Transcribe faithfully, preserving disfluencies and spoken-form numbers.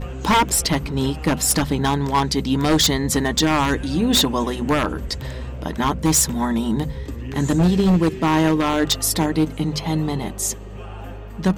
Pop's technique of stuffing unwanted emotions in a jar usually worked, but not this morning, and the meeting with BioLarge started in ten minutes. The